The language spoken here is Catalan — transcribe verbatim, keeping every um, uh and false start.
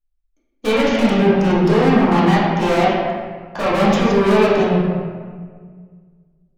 Era fill d'un pintor anomenat Pierre, que el va introduir a la pintura.